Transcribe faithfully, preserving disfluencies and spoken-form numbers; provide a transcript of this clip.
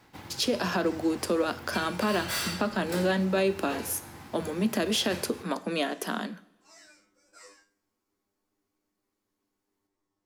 Tukye aha ruguuto rwa Kampala mpaka Northern bypass omu mita bishatu makumi ataano.